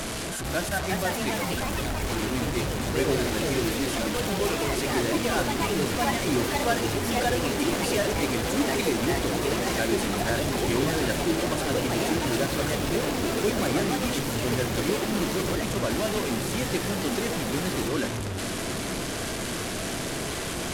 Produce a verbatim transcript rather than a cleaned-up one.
Nasa infantry, luego del retiro de Luis Antiguo, se quedaría a vivir los panes y ocupar el lugar inicial en el club que le dio. Cabe señalar que una de las últimas adquisiciones de la zona fue Miami Beach, donde adquirió un micrófono valuado en siete punto tres millones de dólares.